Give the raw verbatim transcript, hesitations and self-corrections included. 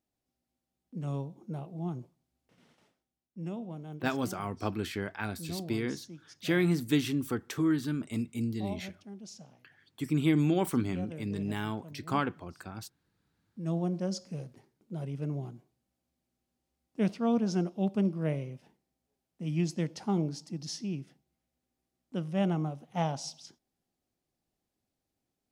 No, not one. No one understands. That was our publisher, Alistair no Spears, sharing his vision for tourism in Indonesia. You can hear more from him Together, in the Now Jakarta podcast. No one does good, not even one. Their throat is an open grave. They use their tongues to deceive. The venom of asps.